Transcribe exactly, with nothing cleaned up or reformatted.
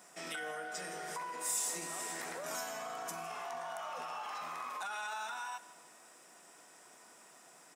your defeat.